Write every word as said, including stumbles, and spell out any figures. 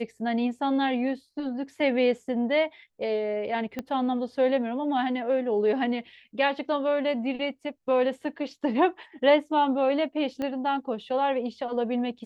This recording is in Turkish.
Hani insanlar yüzsüzlük seviyesinde, e, yani kötü anlamda söylemiyorum ama hani öyle oluyor. Hani gerçekten böyle diretip böyle sıkıştırıp resmen böyle peşlerinden koşuyorlar ve işe alabilmek